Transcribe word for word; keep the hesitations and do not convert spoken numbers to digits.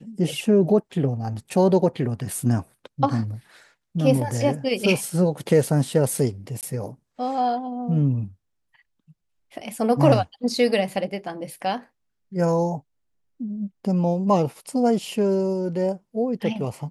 一周ごキロなんで、ちょうどごキロですね。であ、もな計算しやので、それすい。すごく計算しやすいんですよ。ああ。うん。えその頃はね。何周ぐらいされてたんですか？いや、でもまあ普通は一周で、多いはい。時はさ